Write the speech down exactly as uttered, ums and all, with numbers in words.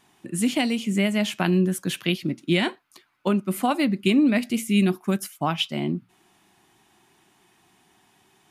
Sicherlich sehr, sehr spannendes Gespräch mit ihr. Und bevor wir beginnen, möchte ich sie noch kurz vorstellen.